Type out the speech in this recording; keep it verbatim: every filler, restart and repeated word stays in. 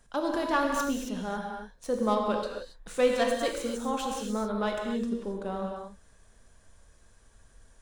"I will go down and speak to her," said Margaret, afraid lest Dixon's harshness of manner might wound the poor girl.